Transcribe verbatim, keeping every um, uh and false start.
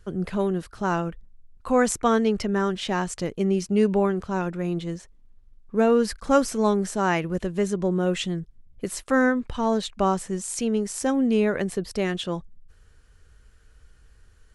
mountain cone of cloud, corresponding to Mount Shasta in these newborn cloud ranges, rose close alongside with a visible motion, its firm, polished bosses seeming so near and substantial